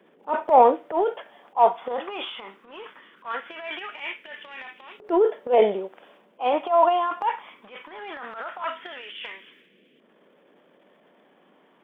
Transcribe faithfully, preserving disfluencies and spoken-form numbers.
upon tooth observation means कौन सी value n plus one upon tooth value। n क्या होगा यहाँ पर, जितने भी नंबर ऑफ ऑब्जर्वेशन।